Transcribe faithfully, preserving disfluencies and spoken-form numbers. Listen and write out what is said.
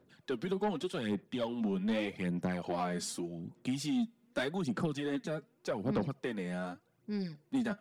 就比如讲有足侪中文的现代化的词，其实台语是靠这个才才有法度发展的啊。嗯，你讲